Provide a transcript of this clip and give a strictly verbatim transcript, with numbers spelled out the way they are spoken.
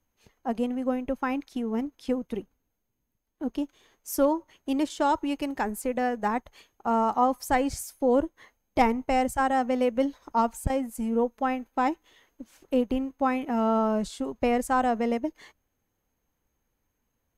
Again we're going to find Q one, Q three. Okay, so in a shop you can consider that uh, of size four, ten pairs are available, of size zero point five, eighteen point uh, shoe pairs are available,